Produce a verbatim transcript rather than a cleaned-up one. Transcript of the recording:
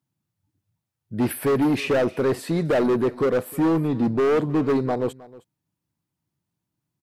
Differisce altresì dalle decorazioni di bordo dei manoscritti.